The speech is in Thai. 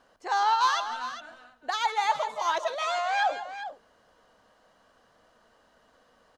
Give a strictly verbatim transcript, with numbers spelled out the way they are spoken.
เชิญได้แล้วเขาขอฉันแล้ว